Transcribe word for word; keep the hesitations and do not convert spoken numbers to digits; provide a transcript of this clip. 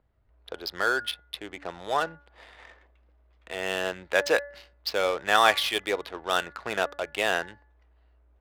So just merge to become one, and that's it. So now I should be able to run cleanup again,